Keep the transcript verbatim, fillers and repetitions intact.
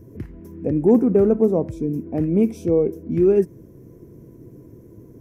Then go to developers option and make sure U S